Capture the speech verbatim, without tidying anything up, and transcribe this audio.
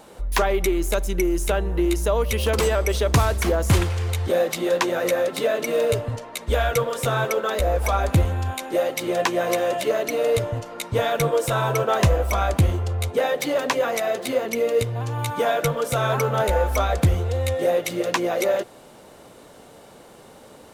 Friday, Saturday, Sunday, so she show me a me party I say. Yeah, Jenny, yeah, Jenny. Yeah, no more sign on a five. Yeah, Jenny, yeah, Jenny. Yeah, no more sign on a five. Yeah, Jenny, yeah, Jenny. Yeah, no more sign on a five. Yeah, Jenny, yeah.